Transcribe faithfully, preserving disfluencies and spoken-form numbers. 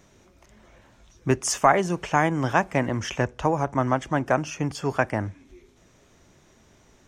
Mit zwei so kleinen Rackern im Schlepptau hat man manchmal ganz schön zu rackern.